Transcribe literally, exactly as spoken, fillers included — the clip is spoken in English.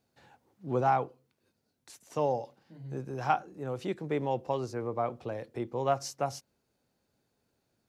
without thought. Mm-hmm. You know, if you can be more positive about play, people, that's that's